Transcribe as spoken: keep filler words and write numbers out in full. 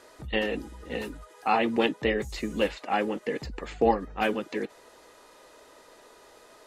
and and I went there to lift. I went there to perform. I went there